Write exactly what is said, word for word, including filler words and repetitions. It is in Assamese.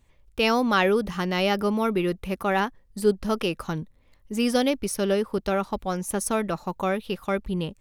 তেওঁ মাৰুধানায়াগমৰ বিৰুদ্ধে কৰা যুদ্ধকেইখন, যিজনে পিছলৈ সোতৰ শ পঞ্চাছৰ দশকৰ শেষৰ পিনে